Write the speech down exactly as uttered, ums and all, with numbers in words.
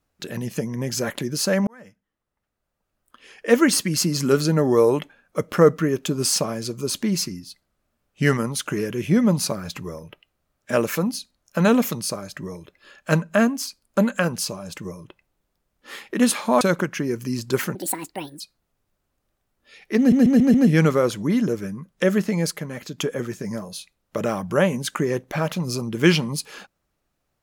anything in exactly the same way. Every species lives in a world appropriate to the size of the species. Humans create a human-sized world. Elephants, an elephant-sized world. And ants, an ant-sized world. It is hard circuitry of these different sized brains. In the, in the universe we live in, everything is connected to everything else. But our brains create patterns and divisions